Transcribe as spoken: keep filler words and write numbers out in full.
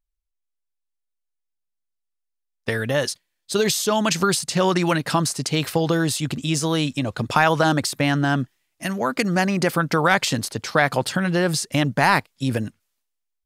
There it is. So there's so much versatility when it comes to take folders. You can easily, you know, compile them, expand them, and work in many different directions to track alternatives and back even.